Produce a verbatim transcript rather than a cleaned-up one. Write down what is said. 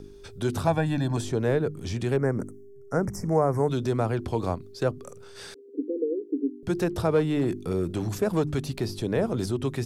de travailler l'émotionnel, je dirais même un petit mois avant de démarrer le programme. C'est-à-dire, peut-être travailler, euh, de vous faire votre petit questionnaire, les auto-questionnaires,